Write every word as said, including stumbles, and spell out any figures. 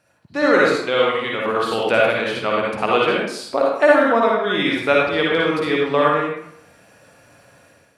There is no universal definition of intelligence, but everyone agrees that the ability of learning